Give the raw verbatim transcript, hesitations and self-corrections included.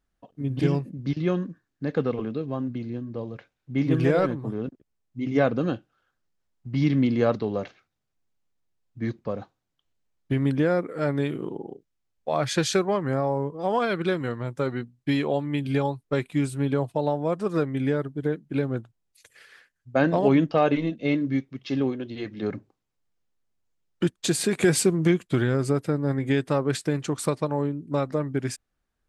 Bil, Milyon. bilyon ne kadar oluyordu? One billion dollar. Billion ne Milyar demek mı? oluyordu? Milyar değil mi? Bir milyar dolar. Büyük para. Bir milyar yani o- o şaşırmam ya. O- Ama ya bilemiyorum yani tabii bir on milyon belki yüz milyon falan vardır da milyar bile bilemedim. Ben Ama oyun tarihinin en büyük bütçeli oyunu diyebiliyorum. bütçesi kesin büyüktür ya. Zaten hani G T A beşte en çok satan oyunlardan birisi.